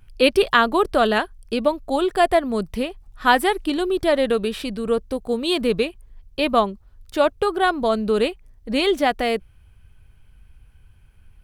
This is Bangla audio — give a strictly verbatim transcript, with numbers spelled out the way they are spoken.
এটি আগরতলা এবং কলকাতার মধ্যে হাজার কিলোমিটারেরও বেশি দূরত্ব কমিয়ে দেবে এবং চট্টগ্রাম বন্দরে রেল যাতায়াত